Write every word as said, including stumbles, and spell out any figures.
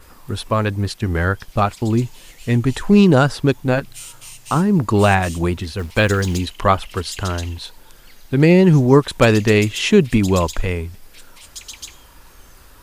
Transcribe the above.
responded Mister Merrick thoughtfully. "And between us, McNutt, I'm glad wages are better in these prosperous times. The man who works by the day should be well paid.